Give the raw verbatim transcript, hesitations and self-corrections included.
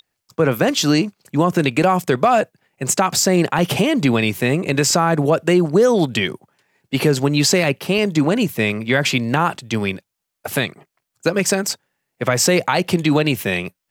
But eventually, you want them to get off their butt and stop saying, I can do anything, and decide what they will do. Because when you say I can do anything, you're actually not doing a thing. Does that make sense? If I say I can do anything,